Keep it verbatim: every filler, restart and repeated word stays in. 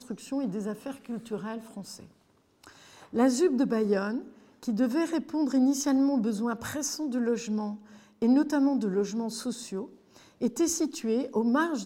et des affaires culturelles français. La Z U P de Bayonne, qui devait répondre initialement aux besoins pressants de logement et notamment de logements sociaux, était située aux marges